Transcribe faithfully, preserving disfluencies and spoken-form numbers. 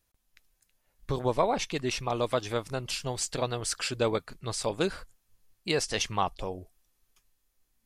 Próbowałaś kiedyś malować wewnętrzną stronę skrzydełek nosowych? Jesteś matą.